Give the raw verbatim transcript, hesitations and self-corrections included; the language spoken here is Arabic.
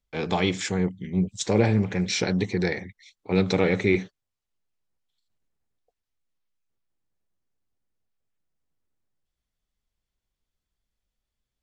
آه، ضعيف شويه، مستوى الاهلي ما كانش قد كده يعني. ولا انت رايك ايه؟